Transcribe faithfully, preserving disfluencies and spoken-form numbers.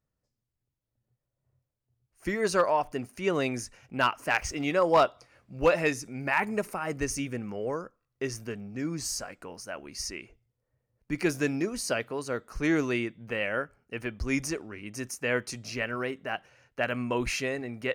Fears are often feelings, not facts. And you know what? What has magnified this even more is the news cycles that we see. Because the news cycles are clearly there. If it bleeds, it reads. It's there to generate that, that emotion and get